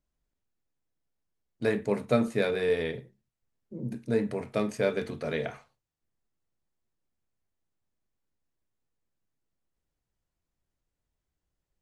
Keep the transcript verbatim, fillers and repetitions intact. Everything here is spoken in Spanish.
La importancia de, de- la importancia de tu tarea.